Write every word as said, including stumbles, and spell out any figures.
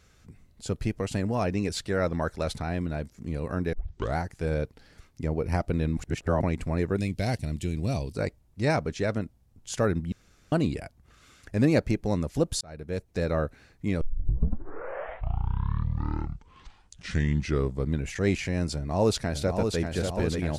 So people are saying, well, I didn't get scared out of the market last time, and I've, you know, earned it back. That, you know, what happened in twenty twenty, everything back, and I'm doing well. It's like, yeah, but you haven't started money yet. And then you have people on the flip side of it that are, you know, change of administrations and all this kind of stuff that they've just been, you know,